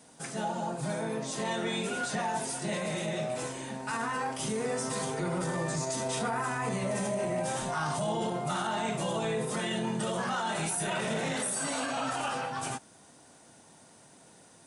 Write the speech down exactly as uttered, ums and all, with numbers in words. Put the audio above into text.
Love her cherry chapstick. I kissed a girl just to try it. I hope my boyfriend don't mind this.